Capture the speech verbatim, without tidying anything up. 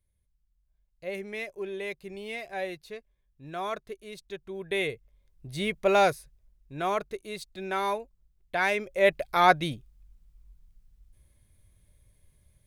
एहिमे उल्लेखनीय अछि नॉर्थ ईस्ट टुडे, जी प्लस, नॉर्थ ईस्ट नाउ, टाइम एट आदि।